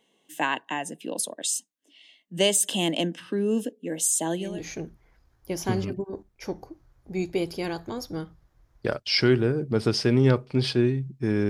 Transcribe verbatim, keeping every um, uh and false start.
fat as a fuel source. This can improve your cellular... Düşün. Ya sence Hı-hı. bu çok büyük bir etki yaratmaz mı? Ya şöyle, mesela senin yaptığın şey e,